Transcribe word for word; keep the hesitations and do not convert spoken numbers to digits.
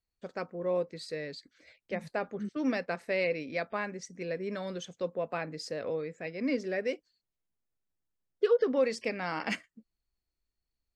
αυτά που ρώτησες και αυτά που σου μεταφέρει η απάντηση, δηλαδή είναι όντως αυτό που απάντησε ο ηθαγενής, δηλαδή, και ούτε μπορείς και να,